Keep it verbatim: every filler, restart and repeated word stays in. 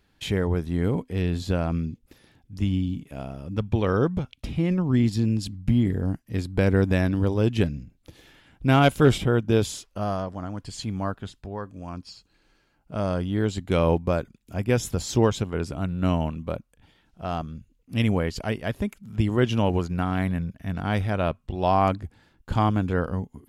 share with you is um, the uh, the blurb, ten reasons beer is better than religion. Now, I first heard this uh, when I went to see Marcus Borg once uh, years ago, but I guess the source of it is unknown. But um, anyways, I, I think the original was nine, and, and I had a blog commenter